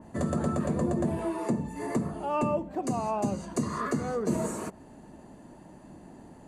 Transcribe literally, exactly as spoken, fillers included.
Oh, come on.